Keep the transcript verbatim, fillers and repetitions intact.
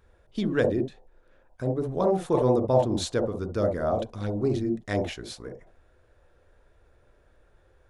He read it, and with one foot on the bottom step of the dugout, I waited anxiously.